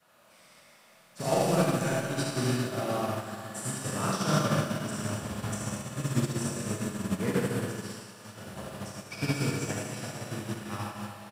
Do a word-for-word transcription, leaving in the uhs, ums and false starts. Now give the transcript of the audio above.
Zur Aufgabe gesagt, ich will äh, jetzt nicht der Maßstab, weil ich das noch ganz wichtig ist, dass ich Werte für das Stütze, das heißt, ich habe